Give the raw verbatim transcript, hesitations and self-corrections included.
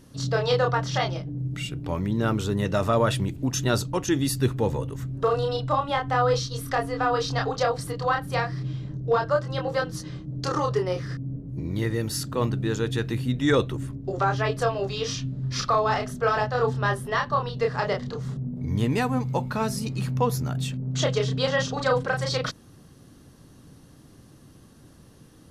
To niedopatrzenie. Przypominam, że nie dawałaś mi ucznia z oczywistych powodów. Bo nimi pomiatałeś i skazywałeś na udział w sytuacjach, łagodnie mówiąc, trudnych. Nie wiem, skąd bierzecie tych idiotów. Uważaj, co mówisz. Szkoła eksploratorów ma znakomitych adeptów. Nie miałem okazji ich poznać. Przecież bierzesz udział w procesie